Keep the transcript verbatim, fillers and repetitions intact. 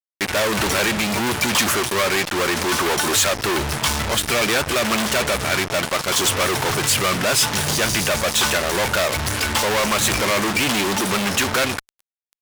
Untuk hari Minggu tujuh Februari dua ribu dua puluh satu, Australia telah mencatat hari tanpa kasus baru covid sembilan belas yang didapat secara lokal, bahwa masih terlalu dini untuk menunjukkan